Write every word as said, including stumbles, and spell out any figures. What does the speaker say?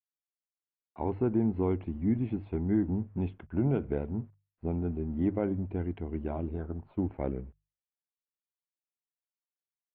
Außerdem sollte jüdisches Vermögen nicht geplündert werden, sondern den jeweiligen Territorialherren zufallen.